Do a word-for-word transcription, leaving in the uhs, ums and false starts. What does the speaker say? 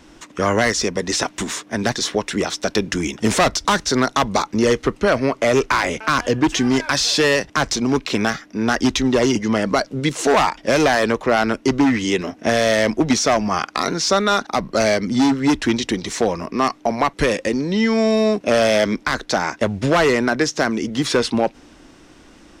your rights here, but disapprove, and that is what we have started doing. In fact, act na aba near prepare hon L I a a bit to me a share at no kina na itum dia adwuma, but before L I no kra no ebewie no um ubi sauma ansana um year twenty twenty-four no na on mape a new um actor a boy, and at this time it gives us more